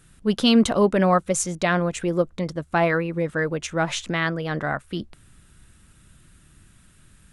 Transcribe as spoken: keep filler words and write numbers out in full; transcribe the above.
We came to open orifices down which we looked into the fiery river which rushed madly under our feet.